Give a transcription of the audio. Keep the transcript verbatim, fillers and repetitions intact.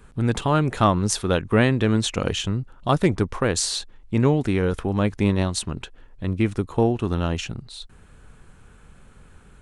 When the time comes for that grand demonstration, I think the press in all the earth will make the announcement and give the call to the nations.